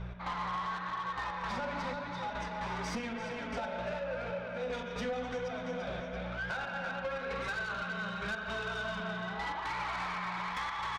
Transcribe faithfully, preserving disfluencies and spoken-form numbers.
See you, see you, time. Do you have a good time? Good time.